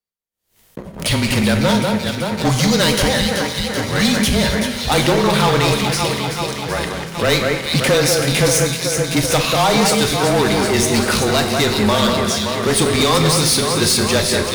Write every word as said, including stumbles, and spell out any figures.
Can we condemn that? Well, you and I can. We can. I don't know how an atheist can. Right? Because, because if the highest authority is the collective mind, right? So beyond this, the subjective.